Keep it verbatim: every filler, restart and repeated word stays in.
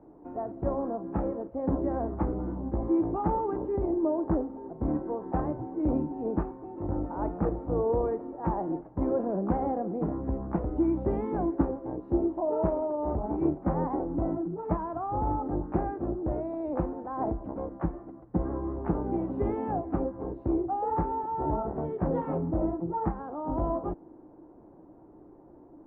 That's shown of great attention. Keep poetry in motion, a beautiful sight to see. I get so excited viewing her anatomy. She shields, she holds, she guides, got all the curves made like. She shields, she holds, she guides, got all the.